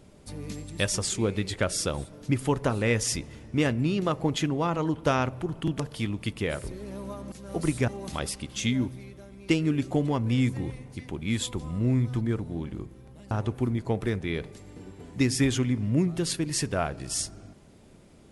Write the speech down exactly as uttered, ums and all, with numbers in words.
Essa sua dedicação me fortalece, me anima a continuar a lutar por tudo aquilo que quero. Obrigado. Mais que tio, tenho-lhe como amigo e por isto muito me orgulho. Obrigado por me compreender. Desejo-lhe muitas felicidades.